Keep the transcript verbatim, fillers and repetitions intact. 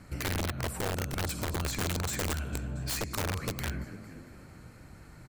fue una transformación emocional, psicológica.